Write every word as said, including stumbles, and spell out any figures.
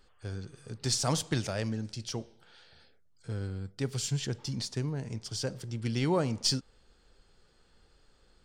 øh, det samspil, der er mellem de to. Øh, derfor synes jeg, at din stemme er interessant, fordi vi lever i en tid,